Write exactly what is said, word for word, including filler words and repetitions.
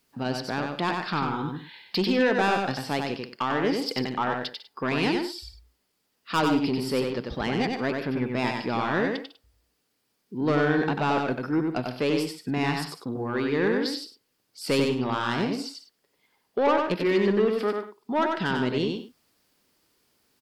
buzzsprout dot com to hear about a psychic artist and art grants, how you can save the planet right from your backyard, learn about a group of face mask warriors saving lives, or if you're in the mood for more comedy,